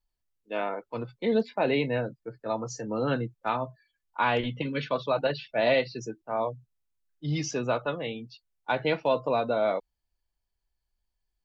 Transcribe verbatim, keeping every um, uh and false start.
Já, quando eu fiquei, eu já te falei, né? Eu fiquei lá uma semana e tal. Aí tem umas fotos lá das festas e tal. Isso, exatamente. Aí tem a foto lá da